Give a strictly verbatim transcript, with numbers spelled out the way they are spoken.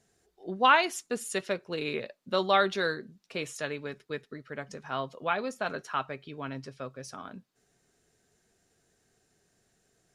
why specifically the larger case study with, with reproductive health? Why was that a topic you wanted to focus on?